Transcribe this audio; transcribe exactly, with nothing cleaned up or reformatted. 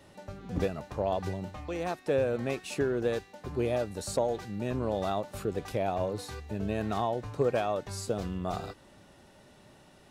been a problem. We have to make sure that we have the salt and mineral out for the cows, and then I'll put out some uh,